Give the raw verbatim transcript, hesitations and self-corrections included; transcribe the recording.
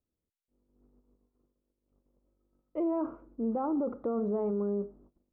Эх, дал бы кто взаймы.